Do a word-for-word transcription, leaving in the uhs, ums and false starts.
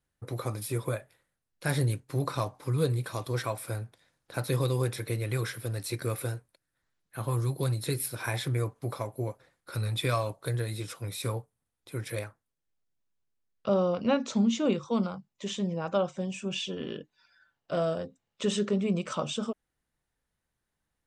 补考的机会，但是你补考不论你考多少分，他最后都会只给你六十分的及格分。然后如果你这次还是没有补考过，可能就要跟着一起重修，就是这样。呃，那重修以后呢，就是你拿到的分数是，呃，就是根据你考试后。